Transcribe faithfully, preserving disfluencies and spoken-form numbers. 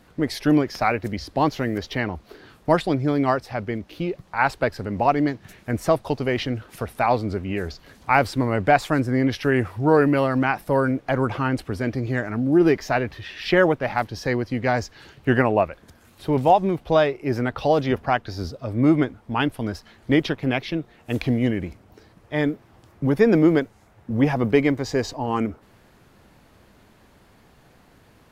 I'm extremely excited to be sponsoring this channel. Martial and healing arts have been key aspects of embodiment and self-cultivation for thousands of years. I have some of my best friends in the industry, Rory Miller, Matt Thornton, Edward Hines, presenting here, and I'm really excited to share what they have to say with you guys. You're gonna love it. So Evolve Move Play is an ecology of practices of movement, mindfulness, nature connection, and community. And within the movement, we have a big emphasis on